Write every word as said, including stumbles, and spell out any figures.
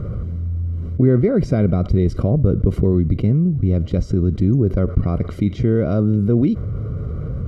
We are very excited about today's call, but before we begin, we have Jessie Ledoux with our product feature of the week.